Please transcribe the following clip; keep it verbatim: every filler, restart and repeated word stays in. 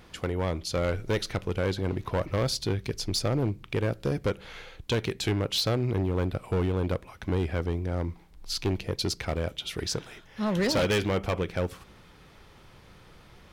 twenty-one. So the next couple of days are going to be quite nice to get some sun and get out there, but don't get too much sun and you'll end up, or you'll end up like me, having um, skin cancers cut out just recently. Oh, really? So there's my public health